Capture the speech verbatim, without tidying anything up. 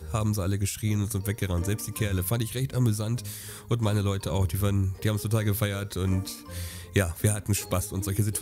haben sie alle geschrien und sind weggerannt. Selbst die Kerle. Fand ich recht amüsant. Und meine Leute auch. Die, die haben es total gefeiert. Und ja, wir hatten Spaß. Und solche Situationen